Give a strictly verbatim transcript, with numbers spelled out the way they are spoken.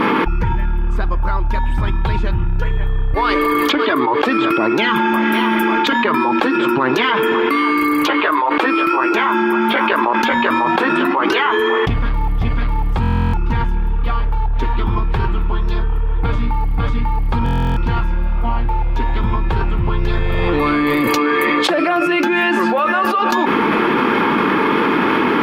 Ça va prendre quatre ou cinq plein jeunes. Ouais, check à monter du poignard. Check à monter du poignard. Check à monter du poignard. Check à monter, check à monter du poignard. J'ai fait dix piastres hier. Check à monter du poignard. Magie, magie, dix piastres. Ouais, check à monter du poignard. Ouais, check out ses cuisses. Voir dans son trou.